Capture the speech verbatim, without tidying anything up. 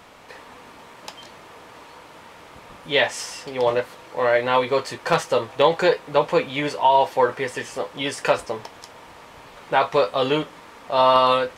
Yes, you want to. All right, now we go to custom. Don't put don't put use all for the P S six. Use custom. Now put alert uh